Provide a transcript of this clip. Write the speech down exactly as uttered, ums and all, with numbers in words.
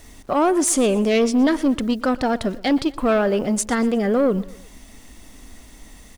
All the same, there is nothing to be got out of empty quarrelling and standing alone.